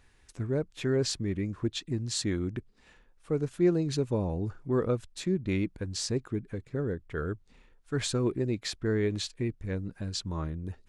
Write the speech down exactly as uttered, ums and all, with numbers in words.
The rapturous meeting which ensued, for the feelings of all were of too deep and sacred a character for so inexperienced a pen as mine